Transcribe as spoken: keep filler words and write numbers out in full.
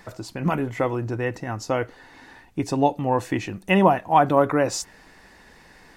have to spend money to travel into their town. So it's a lot more efficient. Anyway, I digress.